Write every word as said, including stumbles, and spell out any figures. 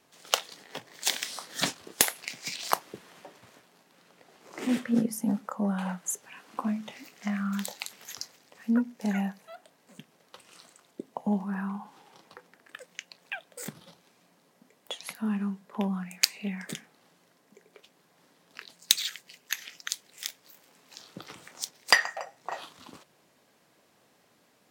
I'd be using gloves, but I'm going to add a tiny bit of oil just so I don't pull on your hair.